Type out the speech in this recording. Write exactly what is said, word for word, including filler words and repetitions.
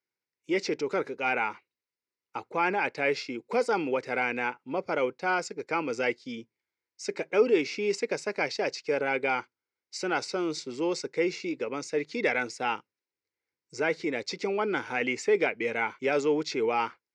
ya ce to kar ka ƙara. A kwana a tashi kwatsam wata rana mafarauta suka kama zaki, suka ɗaure shi suka saka shi a cikin raga, suna son su zo su kai shi gaban sarki da ransa. Zaki na cikin wannan hali sai ga ɓera ya zo wucewa,